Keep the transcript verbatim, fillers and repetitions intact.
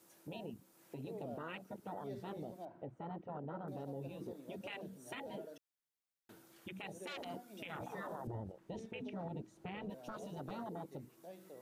meaning that you can buy crypto on Venmo and send it to another Venmo user. You can send it You can send it to your hardware wallet. This feature would expand the choices available to